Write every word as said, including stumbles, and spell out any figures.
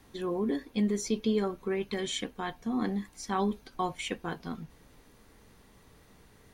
Road in the city of Greater Shepparton, south of Shepparton.